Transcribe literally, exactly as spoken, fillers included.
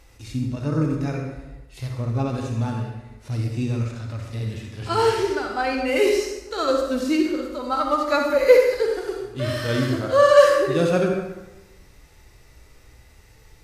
y sin poderlo evitar se acordaba de su madre, fallecida a los catorce años y tres meses. ¡Ay, mamá Inés! Todos tus hijos tomamos café. Hija, hija, ya sabes...